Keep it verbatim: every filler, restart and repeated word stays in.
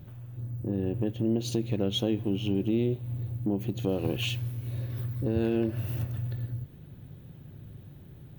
بتونیم مثل کلاس های حضوری مفید واقع بشیم.